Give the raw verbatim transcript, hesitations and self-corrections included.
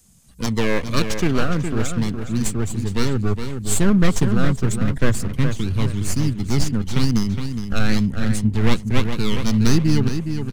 and there are extra law enforcement resources available. So much of law enforcement across the country has received additional training on, on some direct work here and may be able